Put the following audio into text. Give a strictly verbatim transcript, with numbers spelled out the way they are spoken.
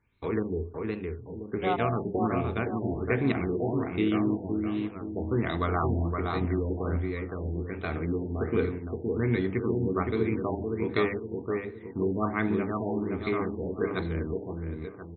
nổi lên được nổi lên được tôi nghĩ đó là cũng là cách cách nhận được khi khi mà một cái nhận và làm và làm vừa và vì ấy rồi mình tạo nội dung chất lượng nếu nội dung chất lượng và cái liên tục ok ok mười năm hai mươi năm sau khi trở thành